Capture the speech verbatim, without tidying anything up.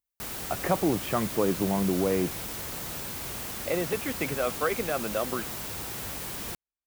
a couple of chunk plays along the way. And it's interesting because I was breaking down the numbers